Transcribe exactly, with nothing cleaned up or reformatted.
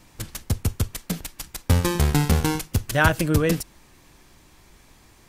Yeah, I think we waited.